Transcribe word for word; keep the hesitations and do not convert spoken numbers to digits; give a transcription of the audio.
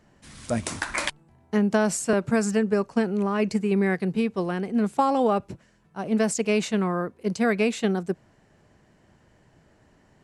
Thank you. And thus, uh, President Bill Clinton lied to the American people. And in a follow-up uh, investigation or interrogation of the